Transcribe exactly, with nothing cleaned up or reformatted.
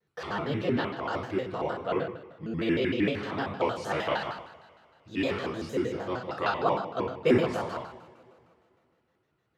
کھانے کے نام آدھے طور پر میرے لیے کھانا پروسایا تھا. یہ گھر سے زیادہ پکا ہوا اور تیزا تھا.